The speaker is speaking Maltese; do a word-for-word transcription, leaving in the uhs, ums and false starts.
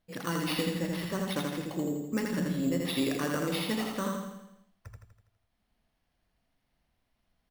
Għaliex il-pezz tat-traffiku meta din it-triq għadha mhix lesta.